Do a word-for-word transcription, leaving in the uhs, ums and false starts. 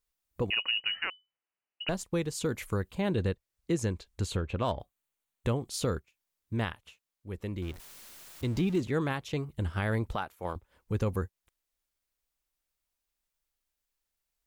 But the best way to search for a candidate isn't to search at all. Don't search, match with Indeed. Indeed is your matching and hiring platform with over